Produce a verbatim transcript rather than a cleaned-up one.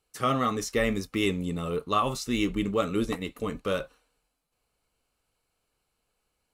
turn around this game as being, you know, like obviously we weren't losing at any point, but